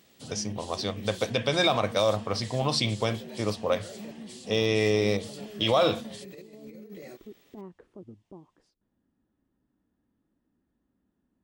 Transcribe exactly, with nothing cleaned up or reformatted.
desinformación. Dep- depende de la marcadora, pero sí como unos cincuenta tiros por ahí. Eh, igual.